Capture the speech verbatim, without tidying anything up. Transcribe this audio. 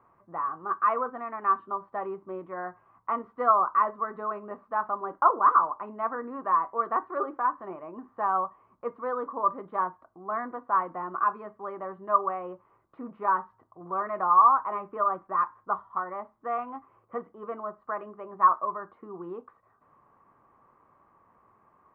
them. I was an international studies major, and still, as we're doing this stuff, I'm like, oh, wow, I never knew that, or that's really fascinating. So it's really cool to just learn beside them. Obviously, there's no way to just learn it all, and I feel like that's the hardest thing, because even with spreading things out over two weeks,